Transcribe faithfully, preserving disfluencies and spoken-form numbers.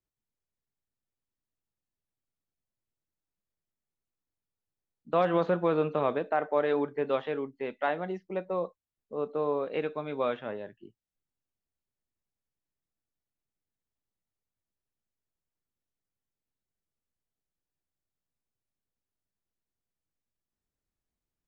দশ বছর পর্যন্ত হবে, তারপরে ঊর্ধ্বে, দশের ঊর্ধ্বে প্রাইমারি স্কুলে তো ও তো এরকমই বয়স হয় আর কি।